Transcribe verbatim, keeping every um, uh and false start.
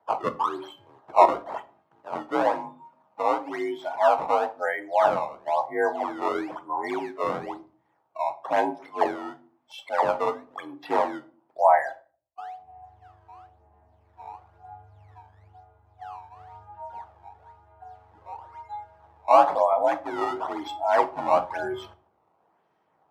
Separation Park. I'm going third use Alpha Grade Wyoming. Now here we use Marine thirty, uh, ten through, standard, and ten wire. Also, I like to use these eye conductors